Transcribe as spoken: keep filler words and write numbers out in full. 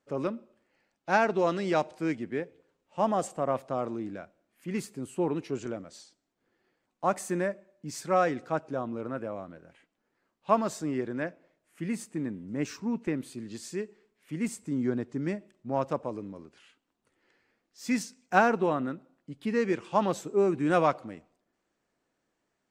Erdoğan'ın yaptığı gibi Hamas taraftarlığıyla Filistin sorunu çözülemez. Aksine İsrail katliamlarına devam eder. Hamas'ın yerine Filistin'in meşru temsilcisi Filistin yönetimi muhatap alınmalıdır. Siz Erdoğan'ın ikide bir Hamas'ı övdüğüne bakmayın.